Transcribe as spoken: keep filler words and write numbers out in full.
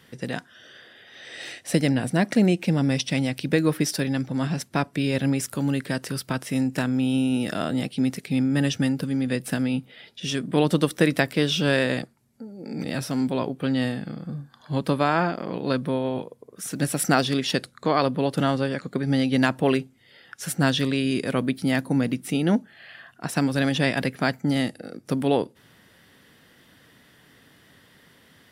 Teda sedemnásť na klinike, máme ešte aj nejaký back office, ktorý nám pomáha s papiermi, s komunikáciou s pacientami, nejakými takými manažmentovými vecami. Čiže bolo to vtedy také, že ja som bola úplne hotová, lebo sme sa snažili všetko, ale bolo to naozaj ako keby sme niekde na poli sa snažili robiť nejakú medicínu a samozrejme, že aj adekvátne to bolo